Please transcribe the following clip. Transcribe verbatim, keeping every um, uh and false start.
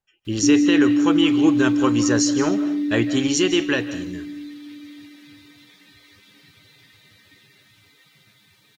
Ils étaient le premier groupe d'improvisation à utiliser des platines.